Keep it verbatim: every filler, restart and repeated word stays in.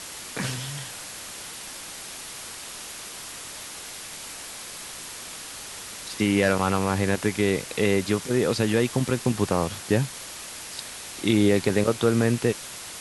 Sí, hermano, imagínate que eh, yo pedí, o sea, yo ahí compré el computador, ¿ya? Y el que tengo actualmente